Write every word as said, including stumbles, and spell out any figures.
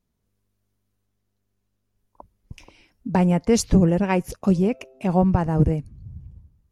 Baina testu ulergaitz horiek egon badaude.